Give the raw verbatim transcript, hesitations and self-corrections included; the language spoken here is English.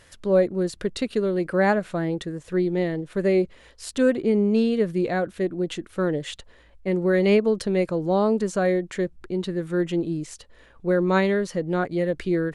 exploit was particularly gratifying to the three men, for they stood in need of the outfit which it furnished, and were enabled to make a long-desired trip into the Virgin East, where miners had not yet appeared